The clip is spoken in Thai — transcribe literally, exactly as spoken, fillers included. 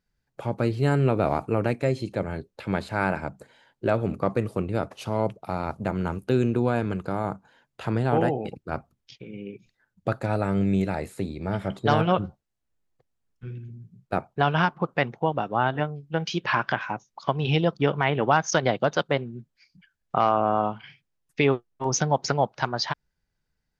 พอไปที่นั่นเราแบบว่าเราได้ใกล้ชิดกับธรรมชาติอะครับแล้วผมก็เป็นคนที่แบบชอบอ่าดำน้ำตื้นด้วยมันก็ทำให้เราโอ้ได้เห็นแบบโอเคปะการังมีหลายสีมากครับที่นั่นแล้วแล้วอืมแบบแล้วถ้าพูดเป็นพวกแบบว่าเรื่องเรื่องที่พักอะครับเขามีให้เลือกเยอะไหมหรือว่าส่วนใหญ่ก็จะเป็นเอ่อฟิลสงบสงบธรรมชาติ